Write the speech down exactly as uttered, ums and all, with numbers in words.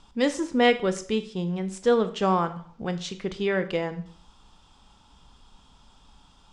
Missus Megg was speaking, and still of John, when she could hear again.